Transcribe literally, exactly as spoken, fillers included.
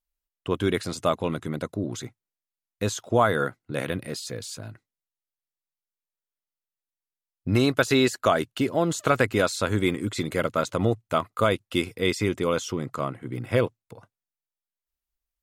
tuhatyhdeksänsataakolmekymmentäkuusi, Esquire-lehden esseessään. Niinpä siis kaikki on strategiassa hyvin yksinkertaista, mutta kaikki ei silti ole suinkaan hyvin helppoa.